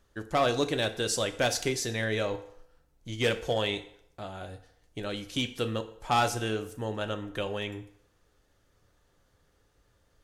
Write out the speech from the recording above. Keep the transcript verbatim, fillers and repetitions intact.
you're probably looking at this like best case scenario, you get a point, uh, you know, you keep the mo- positive momentum going.